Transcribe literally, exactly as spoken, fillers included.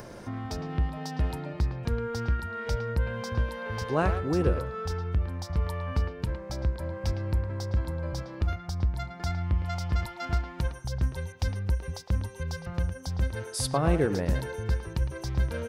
Black Widow. Spider-Man.